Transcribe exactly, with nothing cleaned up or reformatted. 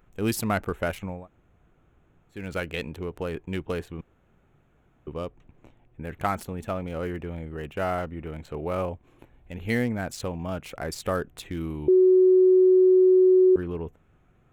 at least in my professional life. As soon as I get into a place, new place, move up, and they're constantly telling me, oh, you're doing a great job, you're doing so well. And hearing that so much, I start to every little